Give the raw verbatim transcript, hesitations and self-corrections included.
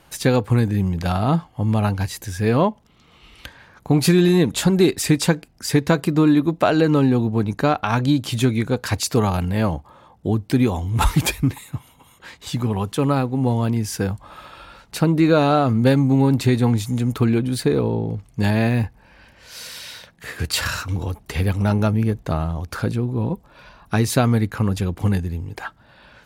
제가 보내드립니다. 엄마랑 같이 드세요. 공칠일이 님, 천디 세탁, 세탁기 돌리고 빨래 넣으려고 보니까 아기 기저귀가 같이 돌아갔네요. 옷들이 엉망이 됐네요. 이걸 어쩌나 하고 멍하니 있어요. 천디가 멘붕 온 제정신 좀 돌려주세요. 네. 그거 참 뭐 대략 난감이겠다. 어떡하죠 그거. 아이스 아메리카노 제가 보내드립니다.